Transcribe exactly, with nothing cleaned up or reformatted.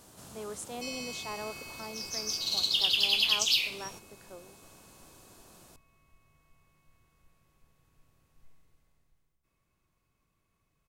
They were standing in the shadow of the pine-fringed point that ran out to the left of the cove.